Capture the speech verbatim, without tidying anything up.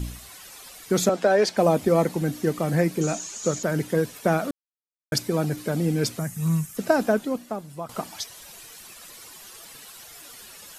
jossa on tämä eskalaatioargumentti, joka on Heikillä, tuota, eli tämä tilannetta ja niin edespäin. Mm. Ja tämä täytyy ottaa vakavasti.